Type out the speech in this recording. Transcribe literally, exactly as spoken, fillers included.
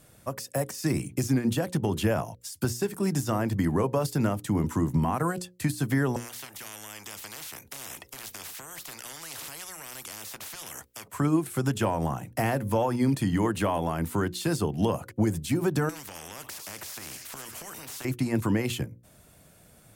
X C is an injectable gel specifically designed to be robust enough to improve moderate to severe loss of jawline definition. And it is the first and only hyaluronic acid filler approved for the jawline. Add volume to your jawline for a chiseled look with Juvederm Volux X C. For important safety information,